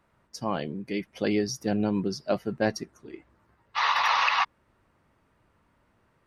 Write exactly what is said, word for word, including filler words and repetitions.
time gave players their numbers alphabetically.